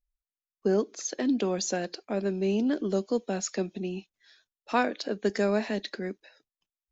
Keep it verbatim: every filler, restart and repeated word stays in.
Wilts and Dorset are the main local bus company, part of the Go Ahead Group.